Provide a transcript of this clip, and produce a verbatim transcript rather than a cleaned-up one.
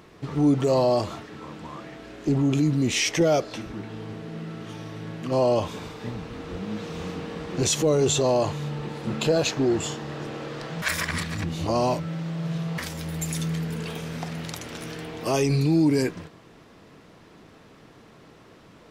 Would uh, it would leave me strapped uh, as far as uh, cash goes. Uh, I knew that